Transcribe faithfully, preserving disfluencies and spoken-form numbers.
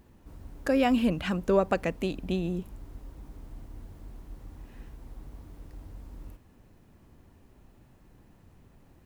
ก็ยังเห็นทำตัวปกติดี